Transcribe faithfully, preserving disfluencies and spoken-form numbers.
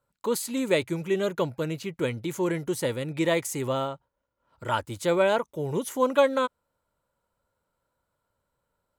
कसली vacuum cleaner कंपनीची twenty four into seven गिरायक सेवा? रातीच्या वेळार कोणूच फोन काडना.